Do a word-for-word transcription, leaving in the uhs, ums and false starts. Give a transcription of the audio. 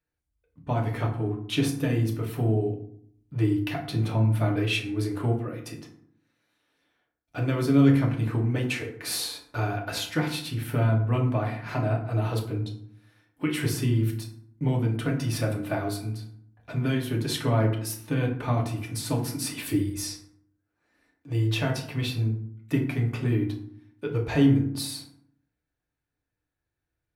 by the couple just days before the Captain Tom Foundation was incorporated. And there was another company called Matrix, uh, a strategy firm run by Hannah and her husband, which received more than twenty-seven thousand, and those were described as third-party consultancy fees. The Charity Commission did conclude that the payments